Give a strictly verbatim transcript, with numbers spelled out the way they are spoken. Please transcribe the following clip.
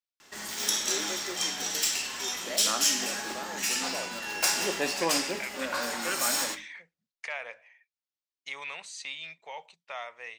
Cara, eu não sei em qual que tá, velho.